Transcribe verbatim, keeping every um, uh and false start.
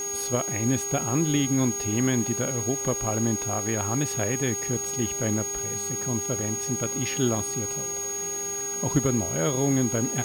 Es war eines der Anliegen und Themen, die der Europaparlamentarier Hannes Heide kürzlich bei einer Pressekonferenz in Bad Ischl lanciert hat. Auch über Neuerungen beim